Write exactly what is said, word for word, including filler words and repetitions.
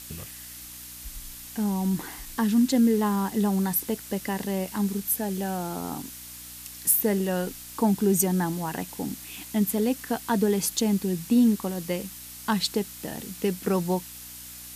Um, ajungem la, la un aspect pe care am vrut să-l, să-l concluzionăm oarecum. Înțeleg că adolescentul, dincolo de așteptări, de provocări,